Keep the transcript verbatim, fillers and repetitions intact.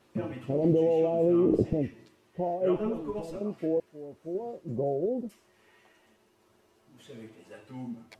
Adam Bill O'Reilly, call eight seven four four four, gold. Vous savez que les atomes